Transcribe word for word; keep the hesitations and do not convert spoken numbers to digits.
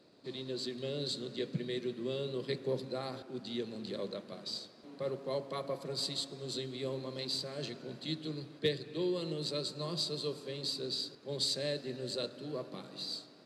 Queridas irmãs, no dia primeiro do ano, recordar o Dia Mundial da Paz, para o qual o Papa Francisco nos enviou uma mensagem com o título: Perdoa-nos as nossas ofensas, concede-nos a tua paz.